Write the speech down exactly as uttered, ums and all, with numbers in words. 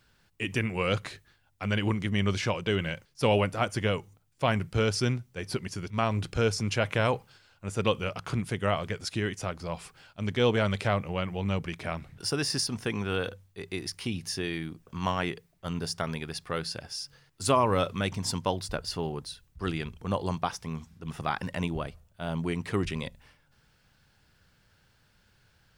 it didn't work, and then it wouldn't give me another shot at doing it. So I went, I had to go find a person. They took me to the manned person checkout. And I said, look, I couldn't figure out how to get the security tags off. And the girl behind the counter went, well, nobody can. So this is something that is key to my understanding of this process. Zara making some bold steps forwards. Brilliant. We're not lambasting them for that in any way. Um, we're encouraging it.